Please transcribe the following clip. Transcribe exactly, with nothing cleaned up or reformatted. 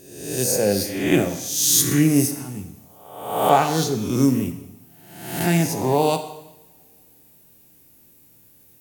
It says, you know, spring is coming. Flowers are blooming. Plants grow up